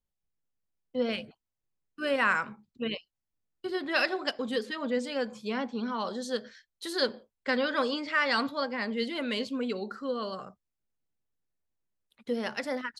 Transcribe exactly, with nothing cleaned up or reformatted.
对，对呀，对。对对对，而且我感我觉得，所以我觉得这个体验还挺好的，就是就是感觉有种阴差阳错的感觉，就也没什么游客了。对，而且它